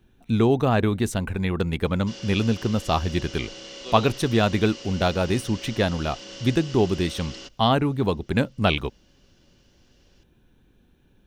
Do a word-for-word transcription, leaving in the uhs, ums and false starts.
ലോകാരോഗ്യ സംഘടനയുടെ നിഗമനം നിലനിൽക്കുന്ന സാഹചര്യത്തിൽ പകർച്ചവ്യാധികൾ ഉണ്ടാകാതെ സൂക്ഷിക്കാനുള്ള വിദഗ്ധോപദേശം ആരോഗ്യവകുപ്പിന് നൽകും